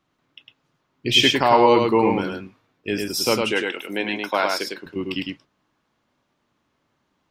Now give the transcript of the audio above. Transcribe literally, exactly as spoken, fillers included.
Ishikawa Goemon is the subject of many classic kabuki.